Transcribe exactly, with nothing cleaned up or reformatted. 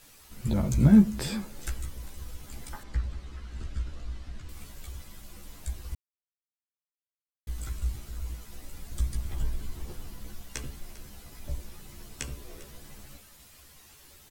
.net.